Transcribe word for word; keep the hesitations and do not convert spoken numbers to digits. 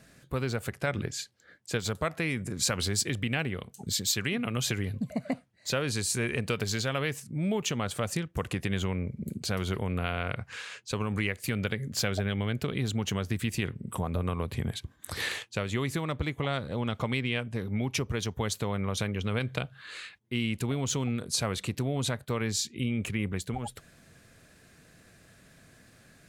puedes afectarles. O sea, esa parte, ¿sabes? Es, es binario. ¿Se ríen o no se ríen? ¿Sabes? Es, entonces es a la vez mucho más fácil porque tienes un, ¿sabes? Una, ¿sabes? Una reacción, ¿sabes? En el momento, y es mucho más difícil cuando no lo tienes. ¿Sabes? Yo hice una película, una comedia de mucho presupuesto en los años noventa y tuvimos un, ¿sabes? Que tuvimos actores increíbles. Tuvimos